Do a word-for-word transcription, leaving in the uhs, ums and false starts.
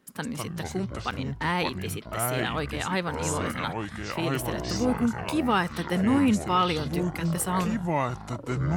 niin sitten kumppanin äiti sitten siinä oikein aivan iloisena fiilistelee, että voi kun kiva, että te noin paljon tykkäätte saunaa.